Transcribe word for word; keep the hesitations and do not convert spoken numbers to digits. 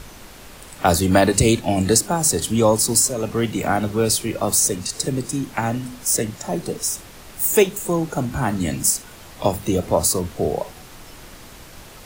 As we meditate on this passage, we also celebrate the anniversary of Saint Timothy and Saint Titus, faithful companions of the Apostle Paul.